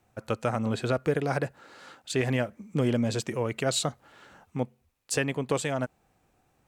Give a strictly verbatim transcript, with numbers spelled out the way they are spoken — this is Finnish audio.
että hän oli sisäpiirilähde siihen ja no ilmeisesti oikeassa, mutta se niin kuin tosiaan, että